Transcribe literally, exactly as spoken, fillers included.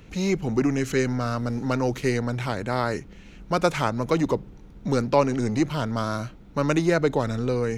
พี่ผมไปดูในเฟรมมามันมันโอเคมันถ่ายได้มาตรฐานมันก็อยู่กับเหมือนตอนอื่นๆที่ผ่านมามันไม่ได้แย่ไปกว่านั้นเลย